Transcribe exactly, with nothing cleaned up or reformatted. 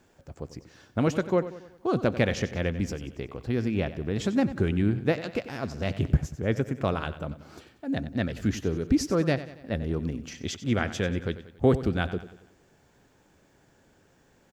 a foci. Na most akkor gondoltam, keresek erre bizonyítékot, hogy az ilyen több legyen. És az nem könnyű, de az az elképesztő helyzet, hogy találtam. Nem, nem egy füstölgő pisztoly, de ennél jobb nincs. És kíváncsi lennék, hogy hogy tudnátok